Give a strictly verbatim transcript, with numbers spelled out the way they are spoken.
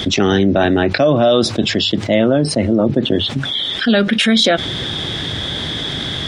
Joined by my co-host, Patricia Taylor. Say hello, Patricia. Hello, Patricia.